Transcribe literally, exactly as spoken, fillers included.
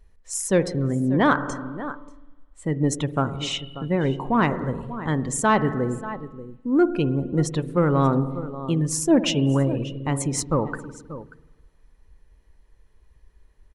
"Certainly not," said Mister Fyshe, very quietly and decidedly, looking at Mister Furlong in a searching way as he spoke.